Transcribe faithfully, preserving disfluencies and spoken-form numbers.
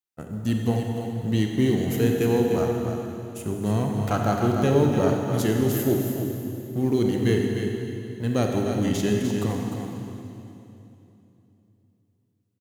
díbọ́n bíi pé òun fẹ́ tẹ́wọ́ gbà ṣùgbọ́n kàkà tó tẹ́wọ́ gbà níṣẹ́ ló fò kúrò níbẹ̀ nígbà tó kù ìṣẹ́jú kan.